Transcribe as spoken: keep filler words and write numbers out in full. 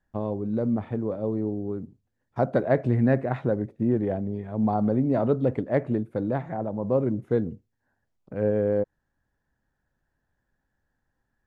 اه، واللمة حلوة قوي، وحتى الأكل هناك أحلى بكتير. يعني هم عمالين يعرض لك الأكل الفلاحي على مدار الفيلم. آه،